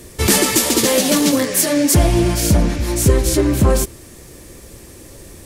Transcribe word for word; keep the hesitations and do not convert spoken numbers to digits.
Playing with temptation, searching for